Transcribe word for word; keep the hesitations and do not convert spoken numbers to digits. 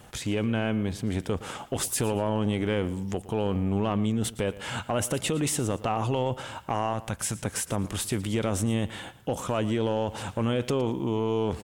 příjemné, myslím, že to oscilovalo někde okolo nula minus pět, ale stačilo, když se zatáhlo a tak se, tak se tam prostě výrazně ochladilo. Ono je to uh,